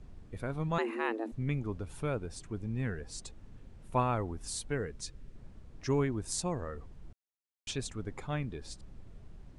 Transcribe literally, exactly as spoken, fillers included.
If ever my hand hath mingled the furthest with the nearest, fire with spirit, joy with sorrow, harshest with the kindest,